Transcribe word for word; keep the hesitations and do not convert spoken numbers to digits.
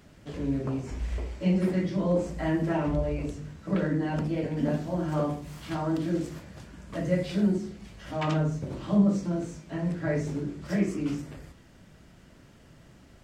communities, individuals and families who are navigating mental health challenges, addictions, traumas, homelessness, and crises. crises